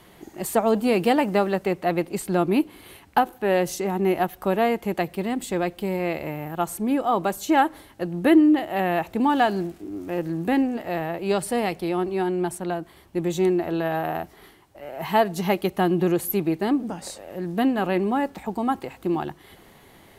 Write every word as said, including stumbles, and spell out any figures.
السعودية جالك دولة تابت إسلامي أف يعني أف كوريا تتكرم شبكة رسمي أو بس شيء بن احتمال البن ياسية كيان يان مثلا دبجين هر جهة كتندرستي بيتم البن رين مايت حكومات احتماله